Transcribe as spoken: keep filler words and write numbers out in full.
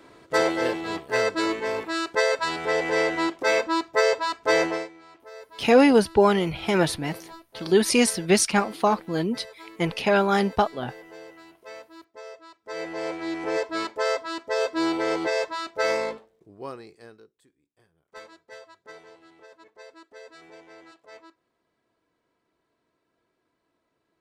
Carey was born in Hammersmith to Lucius Viscount Falkland and Caroline Butler. One E and a two E and a...